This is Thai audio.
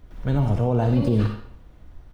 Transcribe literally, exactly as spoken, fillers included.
ไม่ต้องขอโทษแล้วจริงๆ